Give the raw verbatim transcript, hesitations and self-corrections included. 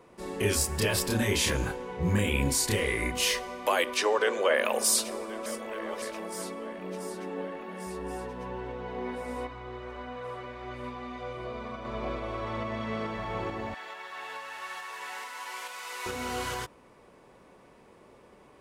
is Destination Main Stage by Jordan Wales.